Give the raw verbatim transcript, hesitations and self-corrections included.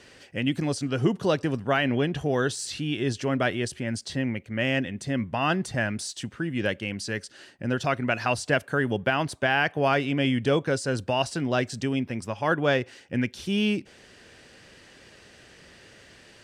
And you can listen to the Hoop Collective with Brian Windhorst. He is joined by E S P N's Tim McMahon and Tim Bontemps to preview that game six. And they're talking about how Steph Curry will bounce back, why Ime Udoka says Boston likes doing things the hard way, and the key